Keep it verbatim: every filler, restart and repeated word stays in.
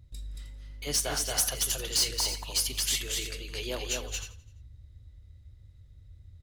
Ez da estatus bereziko instituziorik gehiago.